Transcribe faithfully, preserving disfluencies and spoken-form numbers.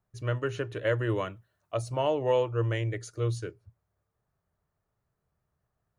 its membership to everyone, A Small World remained exclusive.